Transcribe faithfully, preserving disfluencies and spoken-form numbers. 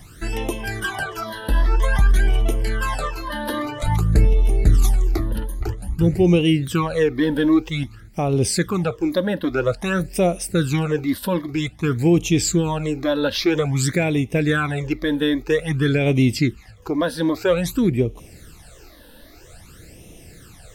Buon pomeriggio e benvenuti al secondo appuntamento della terza stagione di Folk Beat, voci e suoni dalla scena musicale italiana indipendente e delle radici, con Massimo Fiore in studio.